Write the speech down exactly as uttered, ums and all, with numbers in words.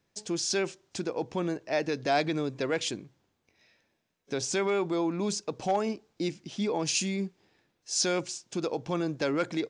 to serve to the opponent at the diagonal direction. The server will lose a point if he or she serves to the opponent directly